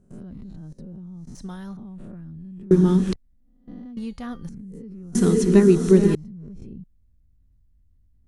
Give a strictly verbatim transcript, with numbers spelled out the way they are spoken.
Smile, remarked. You doubtless sounds very brilliant.